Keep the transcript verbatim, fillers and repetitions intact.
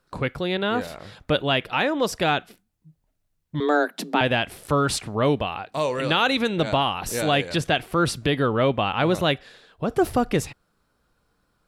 quickly enough. Yeah. But like, I almost got murked by that first robot. Oh, really? Not even the yeah. boss. Yeah, like yeah. just that first bigger robot. I was uh-huh. like, what the fuck is